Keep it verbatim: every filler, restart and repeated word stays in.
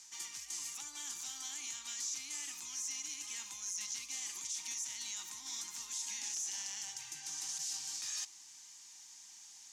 Vala vala yavaş yer, buziri ge buzici ger, uç güzel yavun, uç güzel.